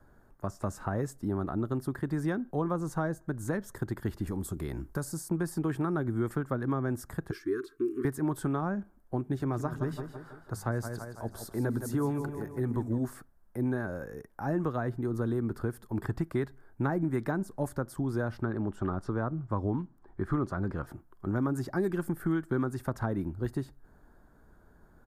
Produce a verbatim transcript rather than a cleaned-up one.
Was das heißt, jemand anderen zu kritisieren und was es heißt, mit Selbstkritik richtig umzugehen. Das ist ein bisschen durcheinandergewürfelt, weil immer, wenn es kritisch wird, wird es emotional und nicht immer sachlich. Das heißt, ob es in der Beziehung, im Beruf, in äh, allen Bereichen, die unser Leben betrifft, um Kritik geht, neigen wir ganz oft dazu, sehr schnell emotional zu werden. Warum? Wir fühlen uns angegriffen. Und wenn man sich angegriffen fühlt, will man sich verteidigen, richtig?